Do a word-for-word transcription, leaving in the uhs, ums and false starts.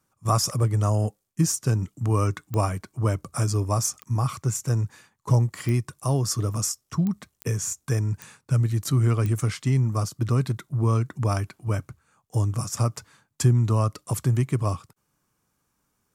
Was aber genau ist denn World Wide Web? Also was macht es denn konkret aus oder was tut es denn, damit die Zuhörer hier verstehen, was bedeutet World Wide Web und was hat Tim dort auf den Weg gebracht?